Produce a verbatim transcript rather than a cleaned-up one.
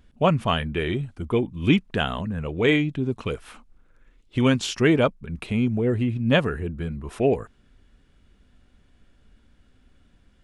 One fine day the goat leaped down and away to the cliff. He went straight up and came where he never had been before.